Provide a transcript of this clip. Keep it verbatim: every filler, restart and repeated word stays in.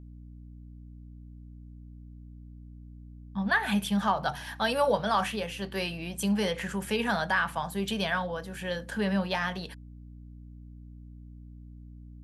哦，那还挺好的啊，因为我们老师也是对于经费的支出非常的大方，所以这点让我就是特别没有压力。